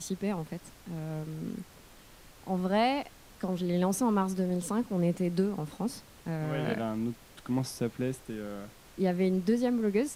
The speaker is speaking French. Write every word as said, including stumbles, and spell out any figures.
participer en fait. Euh, en vrai, quand je l'ai lancé en mars deux mille cinq, on était deux en France. Euh, ouais, il y avait un autre, comment ça s'appelait c'était, euh... Il y avait une deuxième blogueuse